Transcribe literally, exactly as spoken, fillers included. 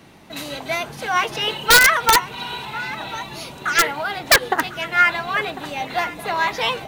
Chicken, I don't want to be a chicken. I don't want to be a duck, so I shake.